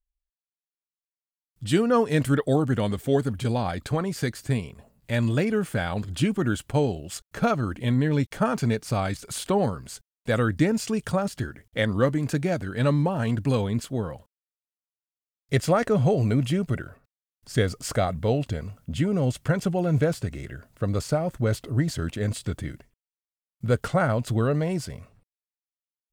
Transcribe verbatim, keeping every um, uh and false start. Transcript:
Juno entered orbit on the fourth of July twenty sixteen and later found Jupiter's poles covered in nearly continent-sized storms that are densely clustered and rubbing together in a mind-blowing swirl. "It's like a whole new Jupiter," says Scott Bolton, Juno's principal investigator from the Southwest Research Institute. "The clouds were amazing."